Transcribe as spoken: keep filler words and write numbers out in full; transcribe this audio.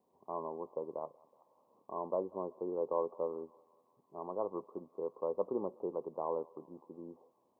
I don't know, we'll check it out. Um, but I just want to show you like all the covers. Um, I got it for a pretty fair price. I pretty much paid like a dollar for each of these.